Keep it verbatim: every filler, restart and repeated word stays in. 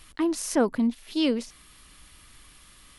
I'm so confused.